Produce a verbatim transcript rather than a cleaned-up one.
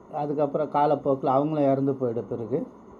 அதுக்கப்புறம் காலப்போக்கில் அவங்களும் இறந்து போயிட்ட பிறகு